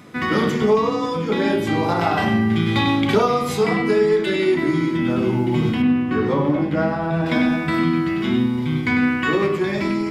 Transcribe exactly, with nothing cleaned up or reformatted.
Don't you hold your head so high, 'cause someday, baby, you know you're gonna die.